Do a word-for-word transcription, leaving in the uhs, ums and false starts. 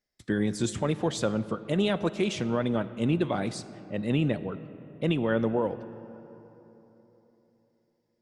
experiences twenty-four seven for any application running on any device and any network, anywhere in the world.